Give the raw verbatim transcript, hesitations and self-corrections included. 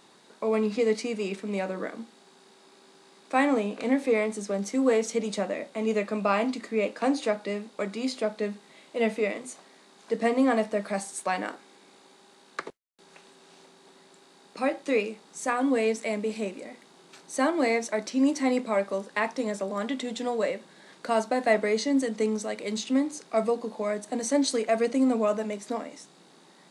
or when you hear the T V from the other room. Finally, interference is when two waves hit each other and either combine to create constructive or destructive interference, depending on if their crests line up. Part three. Sound waves and behavior. Sound waves are teeny tiny particles acting as a longitudinal wave caused by vibrations in things like instruments, our vocal cords, and essentially everything in the world that makes noise.